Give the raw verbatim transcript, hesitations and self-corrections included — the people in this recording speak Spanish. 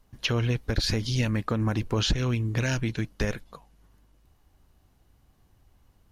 Chole perseguíame con mariposeo ingrávido y terco.